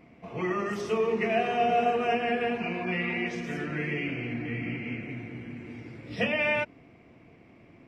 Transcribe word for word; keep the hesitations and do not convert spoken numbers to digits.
We're so gallantly streaming.